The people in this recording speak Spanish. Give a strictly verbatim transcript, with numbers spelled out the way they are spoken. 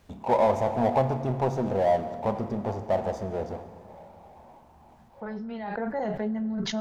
Y cu- o sea, como cuánto tiempo es el real, cuánto tiempo se tarda haciendo eso. Pues mira, creo que depende mucho